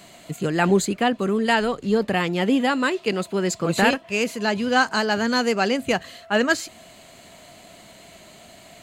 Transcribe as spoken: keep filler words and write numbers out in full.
La musical por un lado y otra añadida, Mai, que nos puedes contar. Pues sí, que es la ayuda a la Dana de Valencia. Además,